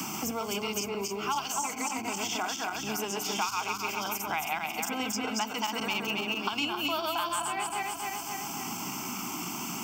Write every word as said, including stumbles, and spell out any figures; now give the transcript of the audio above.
is related to how a certain type of shark uses its shock to kill its prey. It's related to a method that may make honey flow faster.